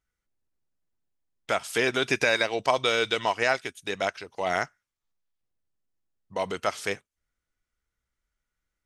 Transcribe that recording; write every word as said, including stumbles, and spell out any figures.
Parfait. Là, tu es à l'aéroport de, de Montréal que tu débarques, je crois, hein? Bon, ben parfait.